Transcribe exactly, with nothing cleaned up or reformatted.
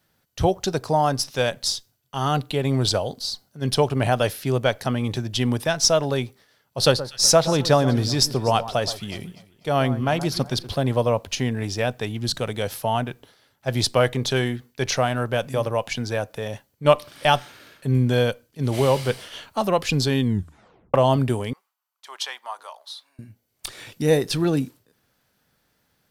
talk to the clients that aren't getting results and then talk to them how they feel about coming into the gym without subtly, also so, so, subtly telling them, is this the right place for you? Going, maybe it's not, there's plenty of other opportunities out there. You've just got to go find it. Have you spoken to the trainer about the other options out there? Not out in the in the world, but other options in what I'm doing to achieve my goals. Yeah, it's really